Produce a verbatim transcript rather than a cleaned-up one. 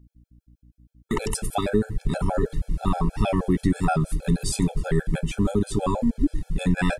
It's a fire memory, um, memory we do have in a single player adventure mode as well, and that